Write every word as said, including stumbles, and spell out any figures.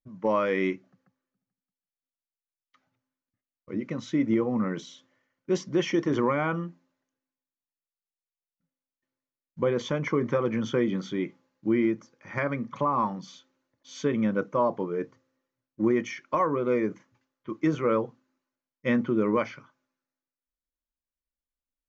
by, well, you can see the owners. This this shit is ran by the Central Intelligence Agency, with having clowns sitting at the top of it, which are related to Israel and to the Russia.